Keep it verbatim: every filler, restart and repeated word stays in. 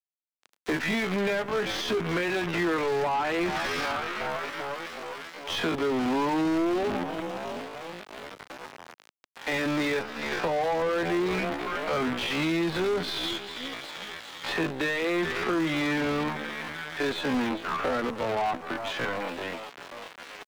If you've never submitted your life to the rule and the authority of Jesus, today for you is an incredible opportunity.